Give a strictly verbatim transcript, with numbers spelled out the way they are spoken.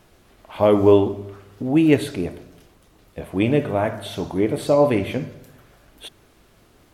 How will we escape if we neglect so great a salvation,